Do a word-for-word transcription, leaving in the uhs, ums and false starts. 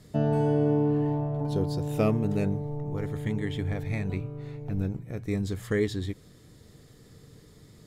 So it's a thumb and then whatever fingers you have handy, and then at the ends of phrases you